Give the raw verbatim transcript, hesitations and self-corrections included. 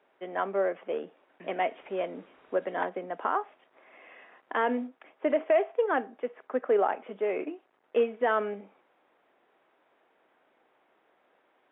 a number of the M H P N webinars in the past. Um, so the first thing I'd just quickly like to do is um,